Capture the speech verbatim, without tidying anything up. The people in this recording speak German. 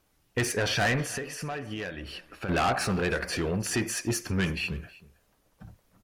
Es erscheint sechsmal jährlich, Verlags- und Redaktionssitz ist München.